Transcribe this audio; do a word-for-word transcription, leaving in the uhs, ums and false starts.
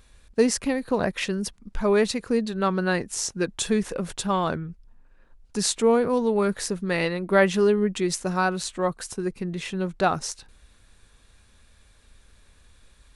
These chemical actions poetically denominates the tooth of time. Destroy all the works of man and gradually reduce the hardest rocks to the condition of dust.